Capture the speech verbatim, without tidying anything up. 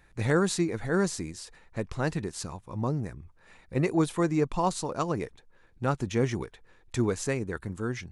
The heresy of heresies had planted itself among them, and it was for the apostle Eliot, not the Jesuit, to essay their conversion.